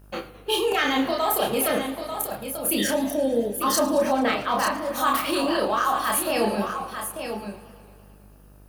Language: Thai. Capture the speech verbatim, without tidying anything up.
งานนั้นกูต้องสวยที่สุดสีชมพูเอาชมพูโทนไหนเอาแบบฮอตพิงค์หรือว่าเอาพาสเทลมึง